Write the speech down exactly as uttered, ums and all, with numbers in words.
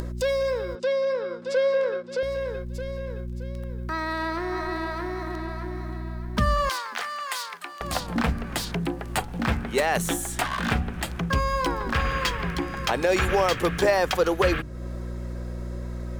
Yes. I know you weren't prepared for the way we